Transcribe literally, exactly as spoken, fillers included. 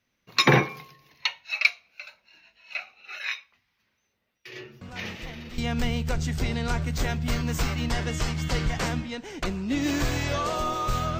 P M A got you feeling like a champion. The city never sleeps, take an Ambien in New York.